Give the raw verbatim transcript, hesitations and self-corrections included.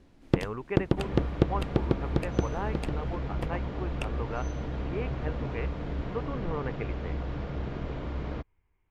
তেওঁলোকে দেখোন মই সৰু থাকোঁতে সদায় খেলা মোৰ আটাইতকৈ ভাল লগা সেই খেলটোকে নতুন ধৰণে খেলিছে।